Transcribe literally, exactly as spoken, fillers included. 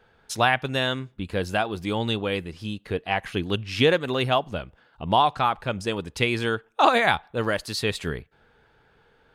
slapping them because that was the only way that he could actually legitimately help them. A mall cop comes in with a taser. Oh, yeah, the rest is history.